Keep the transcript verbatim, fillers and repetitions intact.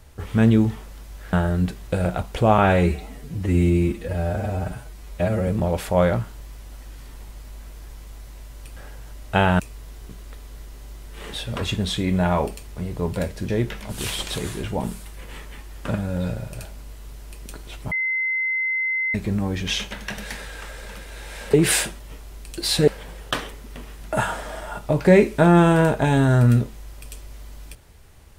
menu and uh, apply the uh, array modifier, and so as you can see now, when you go back to shape, I'll just take this one, uh, making noises. Save, save. Okay, uh, and